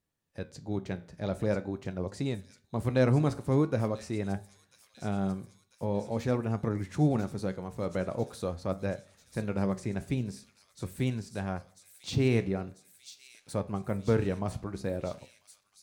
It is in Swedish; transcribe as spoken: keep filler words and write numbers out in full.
ett godkänt eller flera godkända vaccin. Man funderar hur man ska få ut det här vaccinet um, och, och själva den här produktionen försöker man förbereda också så att det, sen då det här vaccinet finns så finns det här kedjan så att man kan börja massproducera